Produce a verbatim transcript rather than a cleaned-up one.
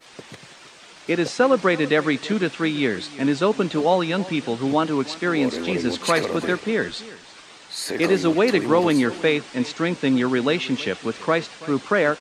It is celebrated every two to three years and is open to all young people who want to experience Jesus Christ with their peers. It is a way to grow in your faith and strengthen your relationship with Christ through prayer,